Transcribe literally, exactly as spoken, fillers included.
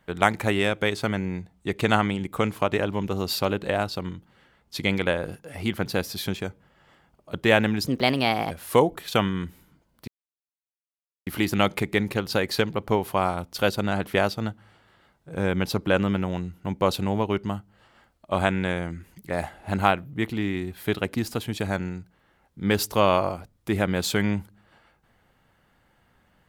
lang karriere bag sig, men jeg kender ham egentlig kun fra det album, der hedder Solid Air, som til gengæld er helt fantastisk, synes jeg. Og det er nemlig en blanding af folk, som de, de fleste nok kan genkalde sig eksempler på fra tresserne og halvfjerdserne, øh, men så blandet med nogle, nogle bossa nova-rytmer. Og han, øh, ja, han har et virkelig fedt register, synes jeg. Han mestrer det her med at synge